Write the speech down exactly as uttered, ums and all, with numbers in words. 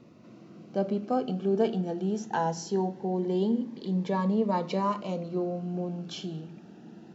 the people included in the list are Seow Poh Leng Indranee Rajah and Yong Mun Chee